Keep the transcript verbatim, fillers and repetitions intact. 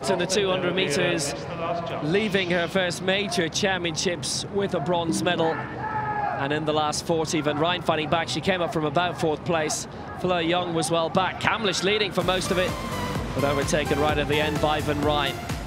To the two hundred meters, leaving her first major championships with a bronze medal. And in the last forty, Van Rijn fighting back. She came up from about fourth place. Fleur Jong was well back. Kamlish leading for most of it, but overtaken right at the end by Van Rijn.